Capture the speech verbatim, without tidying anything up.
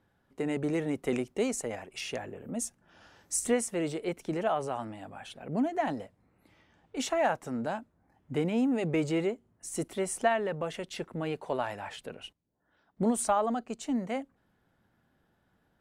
denebilir nitelikteyse eğer iş yerlerimiz, stres verici etkileri azalmaya başlar. Bu nedenle iş hayatında deneyim ve beceri streslerle başa çıkmayı kolaylaştırır. Bunu sağlamak için de